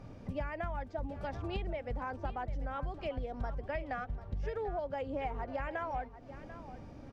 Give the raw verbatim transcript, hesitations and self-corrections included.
हरियाणा और जम्मू कश्मीर में विधानसभा चुनावों के लिए मतगणना शुरू हो गई है। हरियाणा और